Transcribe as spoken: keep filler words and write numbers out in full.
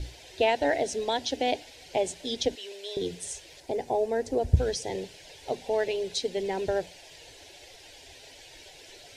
Gather as much of it as each of you needs, an omer to a person according to the number of